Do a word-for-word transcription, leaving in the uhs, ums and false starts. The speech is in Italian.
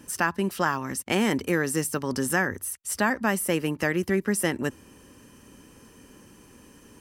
stopping flowers, and irresistible desserts. Start by saving thirty-three percent with